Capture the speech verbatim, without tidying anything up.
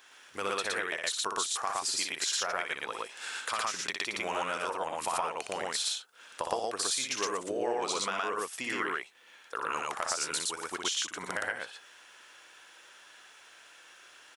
Military experts prophesied extravagantly, contradicting one another on vital points. The whole procedure of war was a matter of theory. There were no precedents with which to compare it.